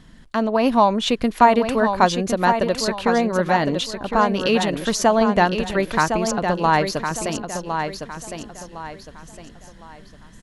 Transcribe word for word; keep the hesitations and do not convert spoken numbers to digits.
On the way home, she confided to her cousins a method of securing revenge upon the agent for selling them the three copies of the Lives of the Saints.